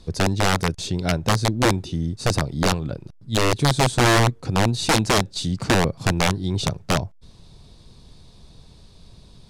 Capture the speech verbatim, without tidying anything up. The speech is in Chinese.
增加的新案，但是问题市场一样冷，也就是说可能现在即刻很难影响到。